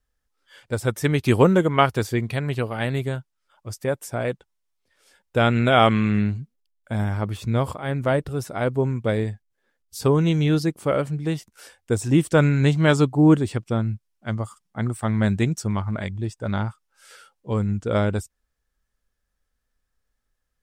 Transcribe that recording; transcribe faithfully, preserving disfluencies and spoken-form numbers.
Das hat ziemlich die Runde gemacht, deswegen kennen mich auch einige aus der Zeit. Dann ähm, äh, habe ich noch ein weiteres Album bei Sony Music veröffentlicht. Das lief dann nicht mehr so gut. Ich habe dann einfach angefangen, mein Ding zu machen eigentlich danach. Und äh, das